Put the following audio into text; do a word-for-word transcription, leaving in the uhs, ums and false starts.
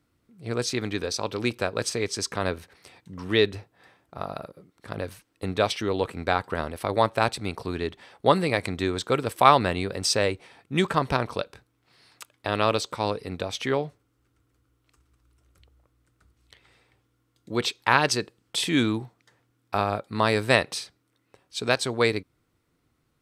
here, let's even do this. I'll delete that. Let's say it's this kind of grid, uh, kind of industrial looking background. If I want that to be included, one thing I can do is go to the File menu and say New Compound Clip. And I'll just call it Industrial, which adds it to uh, my event. So that's a way to